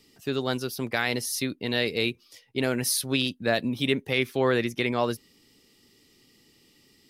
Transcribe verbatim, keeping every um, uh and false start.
through the lens of some guy in a suit in a, a you know, in a suite that he didn't pay for, that he's getting all this.